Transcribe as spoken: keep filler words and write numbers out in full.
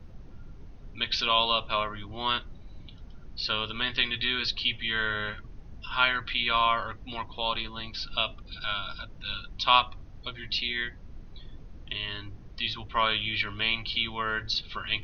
mix it all up however you want. So the main thing to do is keep your higher P R or more quality links up uh, at the top of your tier, and these will probably use your main keywords for anchor